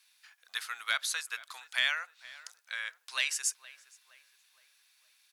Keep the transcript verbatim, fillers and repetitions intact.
different websites that compare uh, places